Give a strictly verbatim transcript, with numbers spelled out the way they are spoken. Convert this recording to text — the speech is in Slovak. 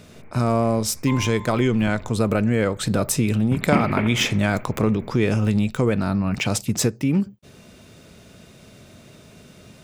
s tým, že kalium nejako zabraňuje oxidácii hliníka a navyše nejako produkuje hliníkové nanočastice tým.